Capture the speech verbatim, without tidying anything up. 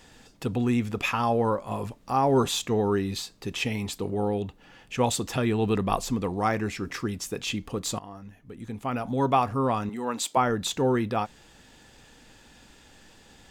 to believe the power of our stories to change the world. She'll also tell you a little bit about some of the writers' retreats that she puts on. But you can find out more about her on your inspired story dot com.